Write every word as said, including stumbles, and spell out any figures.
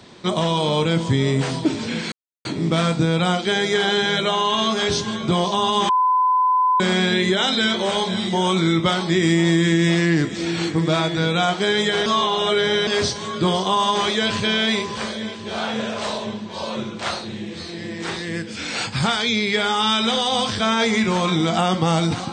عارفی بدرقه راهش دعا یل ام البنین بدرقه راهش دعای خیر حی علی خیر العمل